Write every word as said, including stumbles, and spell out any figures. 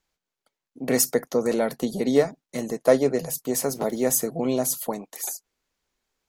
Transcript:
Respecto de la artillería, el detalle de las piezas varía según las fuentes.